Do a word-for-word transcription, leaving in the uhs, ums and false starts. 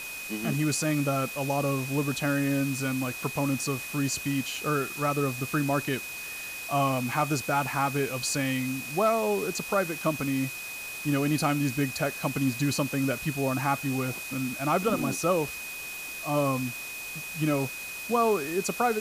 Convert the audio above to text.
Mm-hmm. And he was saying that a lot of libertarians and like proponents of free speech, or rather of the free market, um, have this bad habit of saying, well, it's a private company. You know, anytime these big tech companies do something that people aren't happy with, and, and I've done it myself, um, you know, well, it's a private